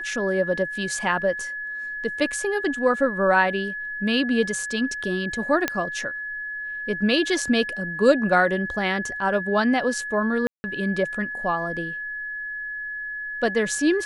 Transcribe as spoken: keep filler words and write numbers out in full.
naturally of a diffuse habit. The fixing of a dwarfer variety may be a distinct gain to horticulture. It may just make a good garden plant out of one that was formerly of indifferent quality. But there seems